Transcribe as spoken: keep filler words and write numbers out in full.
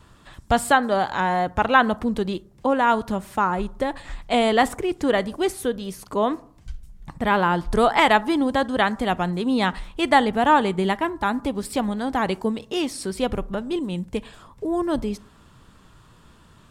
Passando a, parlando appunto di All Out of Fight, eh, la scrittura di questo disco, tra l'altro, era avvenuta durante la pandemia e dalle parole della cantante possiamo notare come esso sia probabilmente uno dei